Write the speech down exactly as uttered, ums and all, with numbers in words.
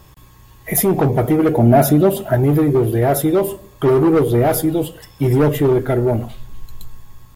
Es incompatible con ácidos, anhídridos de ácidos, cloruros de ácidos y dióxido de carbono.